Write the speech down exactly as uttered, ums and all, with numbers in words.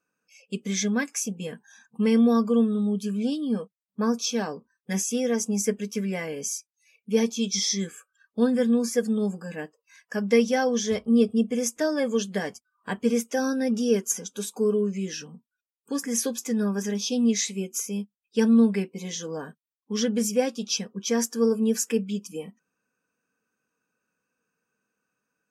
и прижимать к себе, к моему огромному удивлению, молчал, на сей раз не сопротивляясь. Вятич жив, он вернулся в Новгород, когда я уже, нет, не перестала его ждать, а перестала надеяться, что скоро увижу. После собственного возвращения из Швеции я многое пережила. Уже без Вятича участвовала в Невской битве.